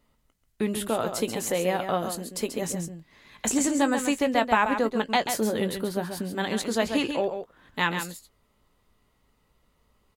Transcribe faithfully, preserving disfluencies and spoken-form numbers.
ønsker og ting og sager og sådan ting, jeg sådan... Altså ligesom da man ser den der Barbie-dukke, man altid havde ønsket sig. Sådan, man har ønsket sig et helt år nærmest.